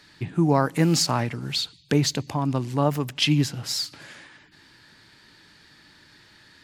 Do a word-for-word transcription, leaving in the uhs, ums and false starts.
who are insiders based upon the love of Jesus